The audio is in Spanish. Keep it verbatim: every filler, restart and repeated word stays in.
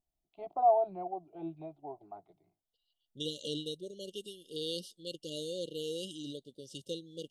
¿Qué es para vos el network, el network marketing? Mira, el network marketing es mercadeo de redes y lo que consiste el mercadeo